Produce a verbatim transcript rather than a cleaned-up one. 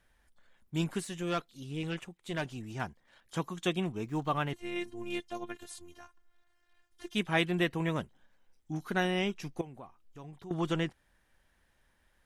밍크스 조약 이행을 촉진하기 위한 적극적인 외교 방안에 대해 논의했다고 밝혔습니다. 특히 바이든 대통령은 우크라이나의 주권과 영토 보전에